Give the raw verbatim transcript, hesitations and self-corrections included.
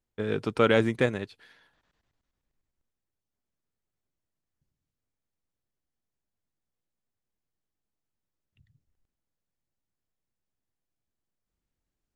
é, tutoriais da internet.